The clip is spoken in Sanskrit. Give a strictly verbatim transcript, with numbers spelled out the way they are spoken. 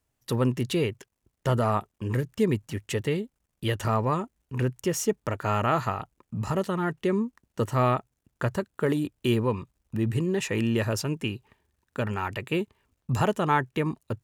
स्तुवन्ति चेत् तदा नृत्यमित्युच्यते यथा वा नृत्यस्य प्रकाराः भरतनाट्यं तथा कथक्कळि एवं विभिन्नशैल्यः सन्ति कर्णाटके भरतनाट्यम्